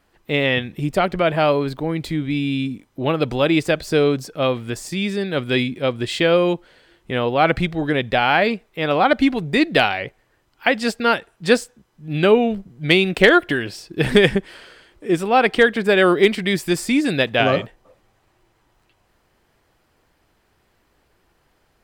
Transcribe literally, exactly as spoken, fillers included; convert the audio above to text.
And he talked about how it was going to be one of the bloodiest episodes of the season, of the of the show. You know, a lot of people were going to die, and a lot of people did die. I just not, just no main characters. There's a lot of characters that were introduced this season that died. Hello?